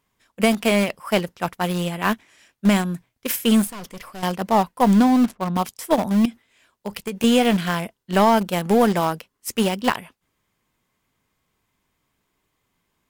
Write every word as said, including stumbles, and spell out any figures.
Och den kan ju självklart variera, men det finns alltid ett skäl där bakom, någon form av tvång. Och det är det den här lagen, vår lag, speglar.